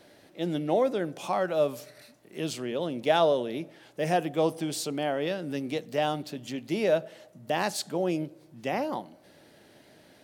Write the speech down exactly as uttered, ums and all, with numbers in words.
In the northern part of Israel, in Galilee, they had to go through Samaria and then get down to Judea. That's going down.